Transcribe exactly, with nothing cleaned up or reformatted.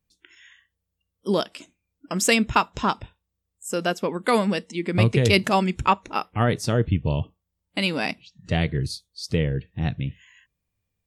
Look, I'm saying Pop Pop. So that's what we're going with. You can make okay. the kid call me Pop Pop. All right. Sorry, people. Anyway. Daggers stared at me.